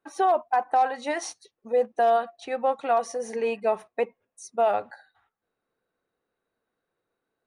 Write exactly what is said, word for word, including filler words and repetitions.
Also a pathologist with the Tuberculosis League of Pittsburgh.